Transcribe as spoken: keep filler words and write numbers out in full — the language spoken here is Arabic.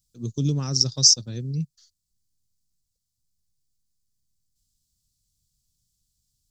بيكون له معزة خاصة، فاهمني؟